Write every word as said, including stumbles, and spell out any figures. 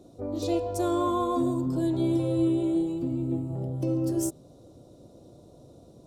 J'ai tant connu